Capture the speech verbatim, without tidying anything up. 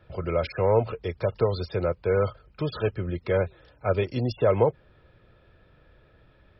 de la Chambre et quatorze sénateurs, tous républicains, avaient initialement